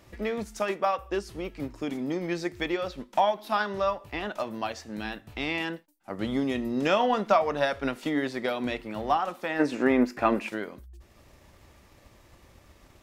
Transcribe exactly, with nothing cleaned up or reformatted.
News to tell you about this week, including new music videos from All Time Low and Of Mice and Men, and a reunion no one thought would happen a few years ago, making a lot of fans' dreams come true.